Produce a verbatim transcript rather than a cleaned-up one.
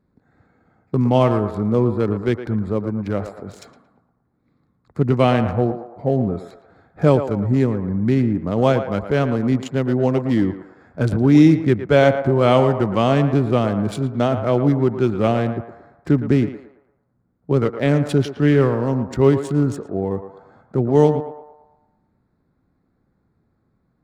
the martyrs and those that are victims of injustice, for divine whole, wholeness, health and healing in me, my wife, my family, and each and every one of you, as we get back to our divine design. This is not how we were designed to be. Whether ancestry or our own choices or the world